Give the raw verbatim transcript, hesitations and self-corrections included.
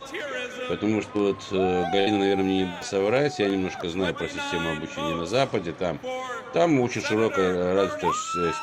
Потому что вот Галина, наверное, мне не соврать, я немножко знаю про систему обучения на Западе. Там, там очень широкая развитая